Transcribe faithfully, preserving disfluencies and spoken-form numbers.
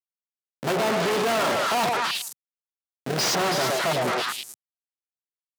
Madame Bédin, ah, le sang d'un frère.